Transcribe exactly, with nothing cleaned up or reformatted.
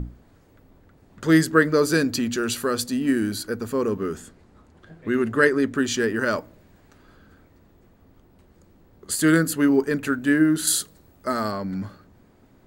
Please bring those in, teachers, for us to use at the photo booth. We would greatly appreciate your help. Students, we will introduce um,